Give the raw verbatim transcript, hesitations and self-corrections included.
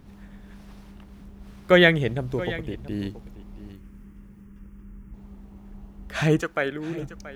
ก็ยังเห็นทำตัวปกติดีใครจะไปรู้เลย